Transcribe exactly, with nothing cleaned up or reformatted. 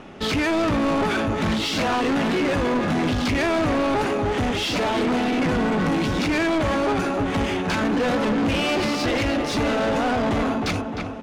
You, shawty with you, you, shawty with you, you, under the mistletoe.